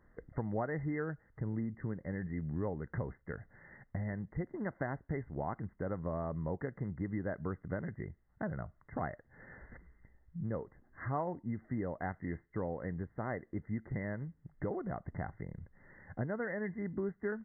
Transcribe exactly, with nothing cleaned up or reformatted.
from what I hear, can lead to an energy roller coaster. And taking a fast-paced walk instead of a mocha can give you that burst of energy. I don't know. Try it. Note how you feel after your stroll and decide if you can go without the caffeine. Another energy booster